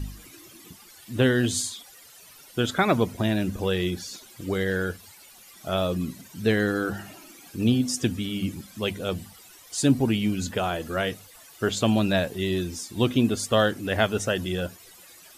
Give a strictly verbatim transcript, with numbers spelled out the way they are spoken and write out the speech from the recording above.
there's there's kind of a plan in place where um, there needs to be like a simple to use guide, right? For someone that is looking to start, they have this idea.